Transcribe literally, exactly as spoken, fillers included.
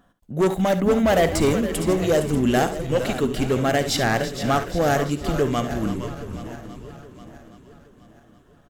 Guok maduong' marateng' tugo gi adhula mokiko kido marachar, makwar gi kido mambulu.